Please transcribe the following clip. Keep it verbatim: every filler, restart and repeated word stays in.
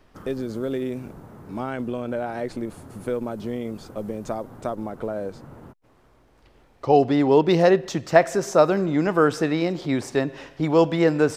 It's just really mind-blowing that I actually fulfilled my dreams of being top, top of my class. Colby will be headed to Texas Southern University in Houston. He will be in the